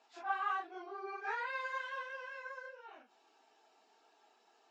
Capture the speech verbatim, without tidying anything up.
Somebody moving.